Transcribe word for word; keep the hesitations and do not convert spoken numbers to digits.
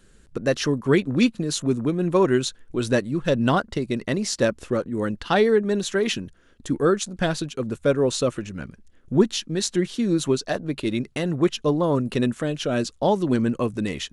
but that your great weakness with women voters was that you had not taken any step throughout your entire administration to urge the passage of the federal suffrage amendment, which Mister Hughes was advocating and which alone can enfranchise all the women of the nation.